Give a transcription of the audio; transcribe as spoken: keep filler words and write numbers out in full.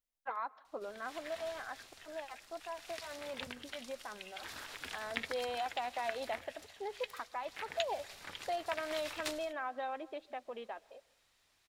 রাত হলো, না হলে আসলে এতটাকে আমি এদিক দিকে যেতাম না। আহ, যে একা একা এই রাস্তাটা তো শুনেছি ফাঁকাই থাকে, তো এই কারণে এখান দিয়ে না যাওয়ারই চেষ্টা করি রাতে।